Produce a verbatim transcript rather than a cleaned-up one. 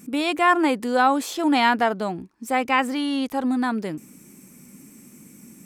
बे गारनाय दोआव सेवनाय आदार दं, जाय गाज्रिथार मोनामदों!